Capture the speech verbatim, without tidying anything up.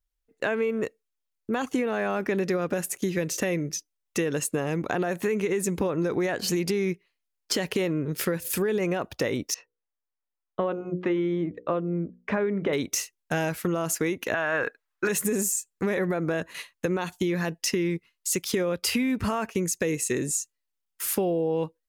I mean, Matthew and I are going to do our best to keep you entertained, dear listener. And I think it is important that we actually do check in for a thrilling update on the on Conegate uh, from last week. Uh, listeners may remember that Matthew had to secure two parking spaces for